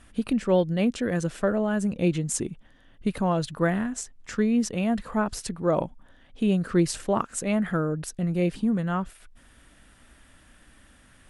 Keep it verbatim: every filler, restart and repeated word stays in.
He controlled nature as a fertilizing agency. He caused grass, trees, and crops to grow. He increased flocks and herds and gave human off